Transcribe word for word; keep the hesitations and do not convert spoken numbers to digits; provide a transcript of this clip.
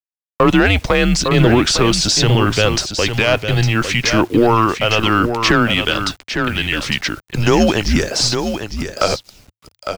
Are there any plans in the works to host a similar event like that in the near future, or another charity event in the near future? No and yes. No and yes. Uh, uh,